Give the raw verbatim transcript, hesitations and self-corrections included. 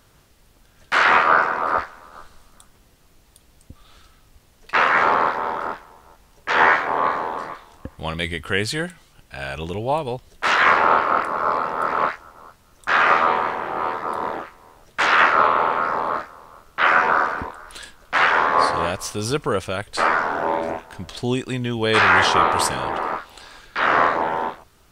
Want to make it crazier? Add a little wobble. So that's the zipper effect. Completely new way to reshape your sound.